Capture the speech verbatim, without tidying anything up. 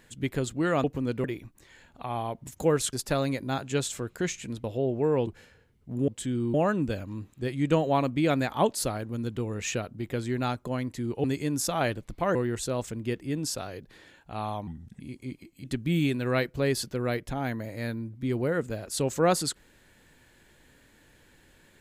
because we're on Open the Door. Uh, of course, is telling it not just for Christians, the whole world, to warn them that you don't want to be on the outside when the door is shut, because you're not going to open the inside at the party for yourself and get inside. Um, you, you, to be in the right place at the right time and be aware of that. So for us, it's